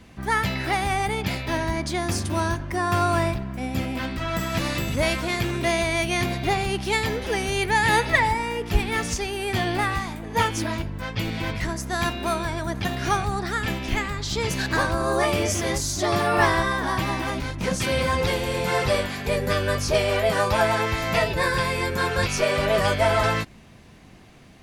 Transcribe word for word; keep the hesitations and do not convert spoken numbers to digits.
By credit, I just walk away. They can beg and they can plead, but they can't see the light. That's right, cause the boy with the cold hard cash is always Mister Right. Cause we are living in the material world, and I am a material girl.